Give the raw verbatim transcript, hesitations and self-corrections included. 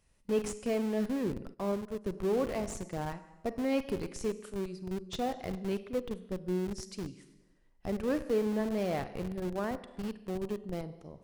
Next came Nahum, armed with a broad assegai, but naked except for his mucha and necklet of baboon's teeth, and with him Nanea in her white bead-bordered mantle.